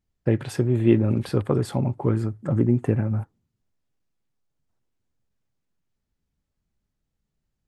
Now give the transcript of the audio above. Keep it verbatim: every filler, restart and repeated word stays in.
Tá aí pra ser vivida, não precisa fazer só uma coisa a vida inteira, né?